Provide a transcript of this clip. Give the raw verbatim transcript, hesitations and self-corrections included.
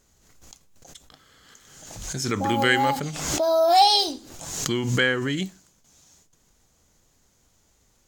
Is it a blueberry muffin? Blueberry. Blueberry.